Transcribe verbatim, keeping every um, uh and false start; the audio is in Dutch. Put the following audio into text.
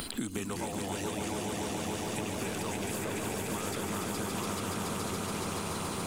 U bent nog allemaal heel...